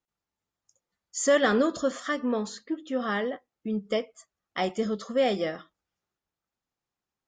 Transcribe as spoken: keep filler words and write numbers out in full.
Seul un autre fragment sculptural, une tête, a été retrouvé ailleurs.